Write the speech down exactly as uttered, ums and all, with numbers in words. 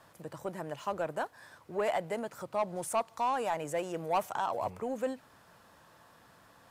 بتاخدها من الحجر ده، وقدمت خطاب مصادقه يعني زي موافقه او ابروفل